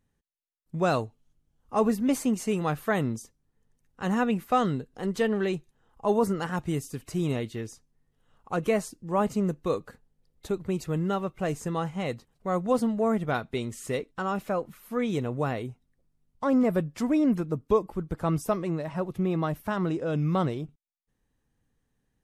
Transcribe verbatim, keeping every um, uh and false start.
Well, I was missing seeing my friends and having fun, and generally I wasn't the happiest of teenagers. I guess writing the book took me to another place in my head where I wasn't worried about being sick, and I felt free in a way. I never dreamed that the book would become something that helped me and my family earn money.